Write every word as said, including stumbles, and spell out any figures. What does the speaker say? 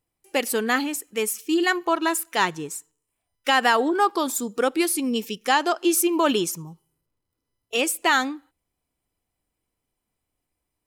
personajes desfilan por las calles, cada uno con su propio significado y simbolismo. Están